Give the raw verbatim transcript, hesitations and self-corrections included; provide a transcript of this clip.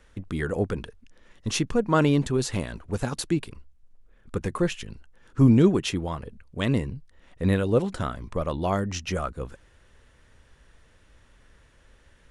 Beard opened it, and she put money into his hand without speaking. But the Christian, who knew what she wanted, went in, and in a little time brought a large jug of